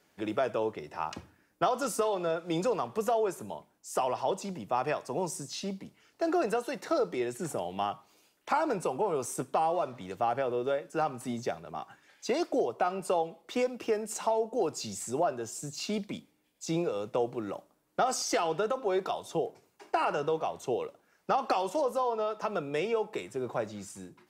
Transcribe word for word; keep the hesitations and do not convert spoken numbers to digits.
个礼拜都有给他。然后这时候呢，民众党不知道为什么少了好几笔发票，总共十七笔。但各位你知道最特别的是什么吗？他们总共有十八万笔的发票，对不对？这是他们自己讲的嘛。结果当中偏偏超过几十万的十七笔金额都不拢，然后小的都不会搞错，大的都搞错了。然后搞错之后呢，他们没有给这个会计师，